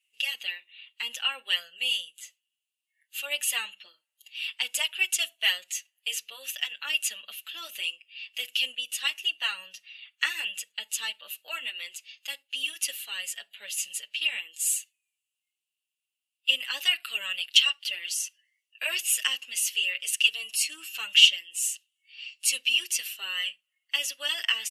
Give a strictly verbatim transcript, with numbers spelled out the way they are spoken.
together and are well made. For example, a decorative belt is both an item of clothing that can be tightly bound and a type of ornament that beautifies a person's appearance. In other Quranic chapters, Earth's atmosphere is given two functions: to beautify as well as